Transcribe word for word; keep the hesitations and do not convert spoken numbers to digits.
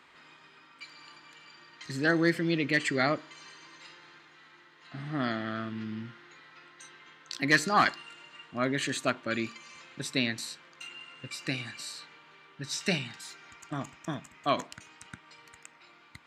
Is there a way for me to get you out? Um, I guess not. Well, I guess you're stuck, buddy. Let's dance. Let's dance. Let's dance. Oh, oh, oh.